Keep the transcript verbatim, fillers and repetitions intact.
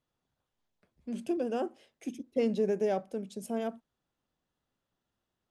Muhtemelen küçük tencerede yaptığım için sen yap.